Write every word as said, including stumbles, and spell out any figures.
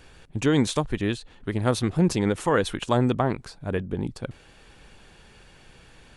During the stoppages, we can have some hunting in the forest which line the banks, added Benito.